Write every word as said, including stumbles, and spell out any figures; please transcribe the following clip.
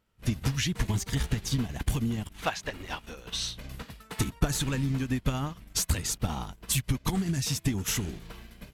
T'es bougé pour inscrire ta team à la première Fast and Nervous. T'es pas sur la ligne de départ? Stresse pas, tu peux quand même assister au show.